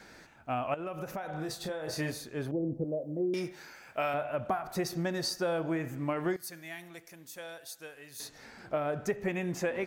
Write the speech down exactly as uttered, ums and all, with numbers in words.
Uh, I love the fact that this church is, is willing to let me, uh, a Baptist minister with my roots in the Anglican church that is uh, dipping into